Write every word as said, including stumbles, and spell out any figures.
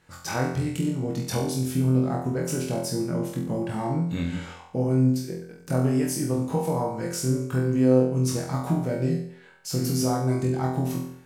Taipei gehen, wo die eintausendvierhundert Akkuwechselstationen aufgebaut haben. Mhm. Und da wir jetzt über den Kofferraum wechseln, können wir unsere Akkuwanne sozusagen an den Akku